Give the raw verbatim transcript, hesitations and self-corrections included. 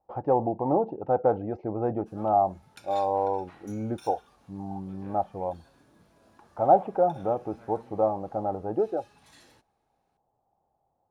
хотел бы упомянуть, это опять же, если вы зайдете на э, лицо нашего канальчика, да, то есть вот сюда на канале зайдете,